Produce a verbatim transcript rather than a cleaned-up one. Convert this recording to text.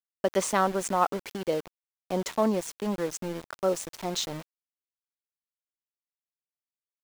but the sound was not repeated. Antonia's fingers needed close attention.